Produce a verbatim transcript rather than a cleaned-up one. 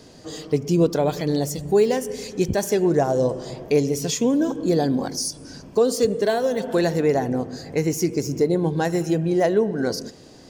lectivo trabajan en las escuelas y está asegurado el desayuno y el almuerzo, concentrado en escuelas de verano. Es decir, que si tenemos más de diez mil alumnos